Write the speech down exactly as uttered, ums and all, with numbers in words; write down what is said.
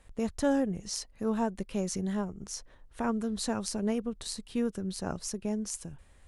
The attorneys who had the case in hands found themselves unable to secure themselves against her.